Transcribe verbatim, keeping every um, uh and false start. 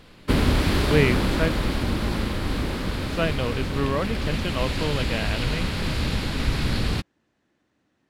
Wait, side, side note, is Rurouni Kenshin also like an anime?